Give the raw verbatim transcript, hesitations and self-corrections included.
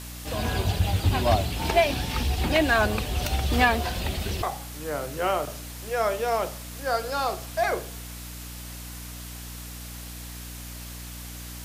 Hey, Nyan. Nyan. Yeah, yeah, yeah, yeah, yeah, yeah. Ew.